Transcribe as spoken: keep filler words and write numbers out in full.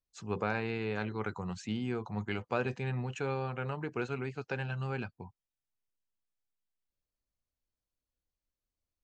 Su papá es algo reconocido, como que los padres tienen mucho renombre y por eso los hijos están en las novelas, po.